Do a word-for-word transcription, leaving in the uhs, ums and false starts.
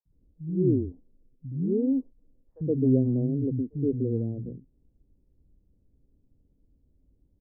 You, you, said the young man, looking cheerfully around him.